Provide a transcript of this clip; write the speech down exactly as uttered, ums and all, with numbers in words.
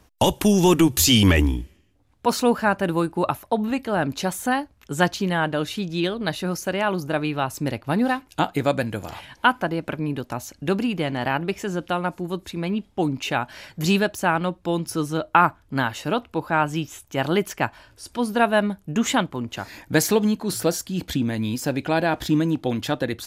O původu příjmení. Posloucháte Dvojku a v obvyklém čase začíná další díl našeho seriálu. Zdraví vás Mirek Vaňura a Iva Bendová. A tady je první dotaz. Dobrý den, rád bych se zeptal na původ příjmení Ponča, dříve psáno Poncza. Náš rod pochází z Těrlicka. S pozdravem Dušan Ponča. Ve slovníku slezských příjmení se vykládá příjmení Ponča, tedy